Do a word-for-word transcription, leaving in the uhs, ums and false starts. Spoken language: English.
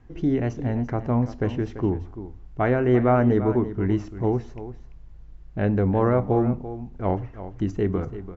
P S N Katong Special School, Paya Lebar Neighbourhood Police Post, and the Moral Home of Disabled.